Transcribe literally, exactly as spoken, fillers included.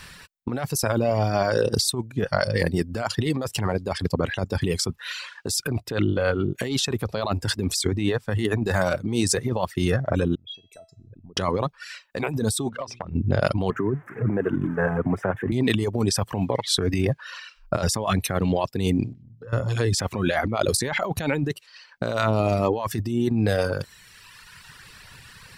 منافسة على السوق يعني الداخلي، ما أتكلم عن الداخلي طبعا، الرحلات الداخلية أقصد. أنت أي شركة طيران تخدم في السعودية فهي عندها ميزة إضافية على الشركات المجاورة، إن عندنا سوق أصلا موجود من المسافرين اللي يبون يسافرون برا السعودية، سواء كانوا مواطنين يسافرون لأعمال أو سياحة، أو كان عندك وافدين